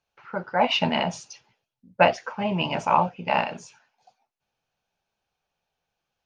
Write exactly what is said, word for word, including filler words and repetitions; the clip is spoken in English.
progressionist, but claiming is all he does.